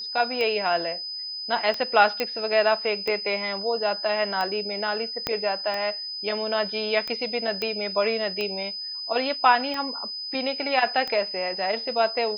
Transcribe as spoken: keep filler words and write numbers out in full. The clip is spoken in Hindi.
उसका भी यही हाल है ना। ऐसे प्लास्टिक्स वगैरह फेंक देते हैं, वो जाता है नाली में, नाली से फिर जाता है यमुना जी या किसी भी नदी में, बड़ी नदी में। और ये पानी हम अब पीने के लिए आता कैसे है? जाहिर सी बात है